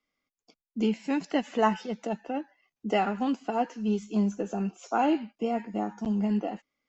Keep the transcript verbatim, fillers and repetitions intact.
Die fünfte flache Etappe der Rundfahrt wies insgesamt zwei Bergwertungen der